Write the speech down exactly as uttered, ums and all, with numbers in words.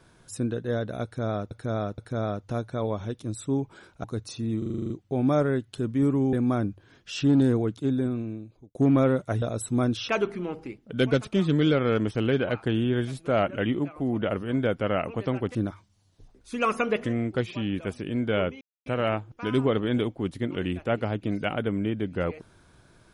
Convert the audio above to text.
hamsin da ɗaya da aka, aka, aka taka wa haƙƙinsu aka ci Omar Kabiru Eman shine wakilin hukumar Asman. Daga cikin shimillar misalai da aka yi rajista ɗari uku da arba'in da tara a kwatankwacin cikin kashi tasa'in da tara da ɗigo arba'in da uku cikin ɗari taka haƙƙin ɗan adam ne daga